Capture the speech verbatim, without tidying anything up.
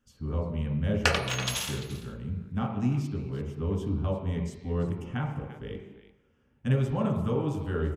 who helped me immeasurably on my spiritual journey, not least of which those who helped me explore the Catholic faith. And it was one of those very